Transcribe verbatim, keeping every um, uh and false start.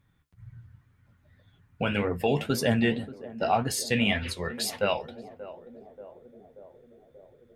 When the revolt was ended, the Augustinians were expelled.